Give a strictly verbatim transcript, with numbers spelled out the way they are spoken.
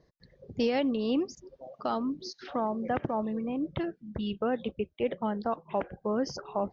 Their names come from the prominent beaver depicted on the obverse of